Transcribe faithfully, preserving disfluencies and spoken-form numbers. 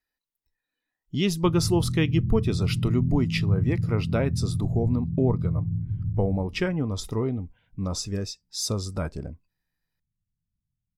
Есть богословская гипотеза, что любой человек рождается с духовным органом, по умолчанию настроенным на связь с Создателем.